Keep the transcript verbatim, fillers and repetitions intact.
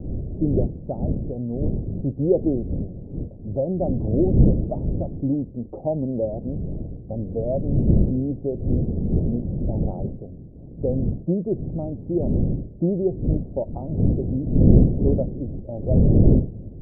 In der Zeit der Not zu dir beten. Wenn dann große Wasserfluten kommen werden, dann werden diese dich nicht erreichen. Denn du bist mein Schirm, du wirst mich vor Angst behüten, so dass ich errettet bin.